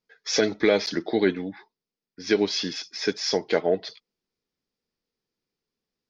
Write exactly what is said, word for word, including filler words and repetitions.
cinq place Le Couredoux, zéro six, sept cent quarante